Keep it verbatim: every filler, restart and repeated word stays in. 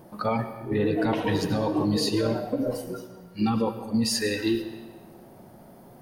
k bereka perezida wa komisiyo n abakomiseri